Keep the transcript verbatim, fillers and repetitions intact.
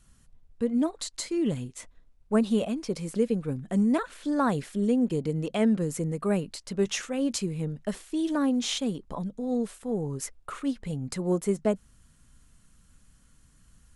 But not too late. When he entered his living room, enough life lingered in the embers in the grate to betray to him a feline shape on all fours, creeping towards his bed.